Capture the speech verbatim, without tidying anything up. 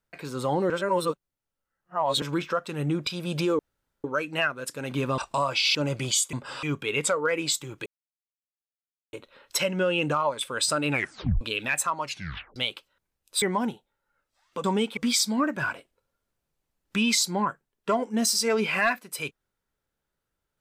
because his owner doesn't know. Oh, just restructuring a new T V deal right now that's gonna give him. Oh, shouldn't be stupid. It's already stupid. Ten million dollars for a Sunday night game. That's how much you make. It's your money, but don't make you be smart about it. Be smart. Don't necessarily have to take